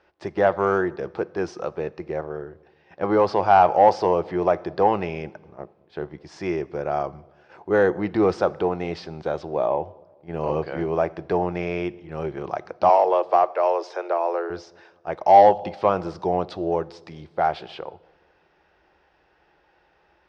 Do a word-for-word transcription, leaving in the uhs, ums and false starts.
together to put this event together. And we also have, also, if you would like to donate, I'm not sure if you can see it, but um, where we do accept donations as well. You know, okay. If you would like to donate, you know, if you would like a dollar, five dollars, ten dollars, like all of the funds is going towards the fashion show.